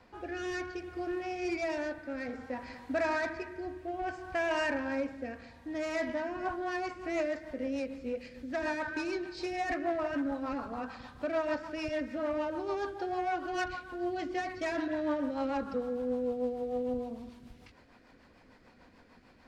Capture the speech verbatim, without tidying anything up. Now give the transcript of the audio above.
Братику, не лякайся, братику, постарайся, не давай сестриці за пів червоного, проси золотого у зятя молодого.